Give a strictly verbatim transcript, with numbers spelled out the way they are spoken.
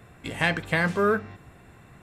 You happy camper?